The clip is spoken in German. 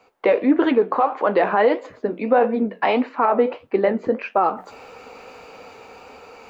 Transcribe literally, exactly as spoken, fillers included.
Der übrige Kopf und der Hals sind überwiegend einfarbig glänzend schwarz.